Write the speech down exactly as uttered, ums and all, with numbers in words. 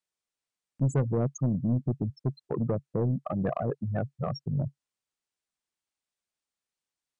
Dieser Wehrturm diente dem Schutz vor Überfällen an der Alten Heerstraße noch.